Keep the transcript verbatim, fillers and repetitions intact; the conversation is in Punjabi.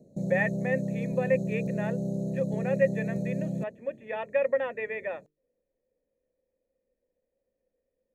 ਬੈਟਮੈਨ ਥੀਮ ਵਾਲੇ ਕੇਕ ਨਾਲ ਜੋ ਉਹਨਾਂ ਦੇ ਜਨਮ ਦਿਨ ਨੂੰ ਸੱਚਮੁੱਚ ਯਾਦਗਾਰ ਬਣਾ ਦੇਵੇਗਾ।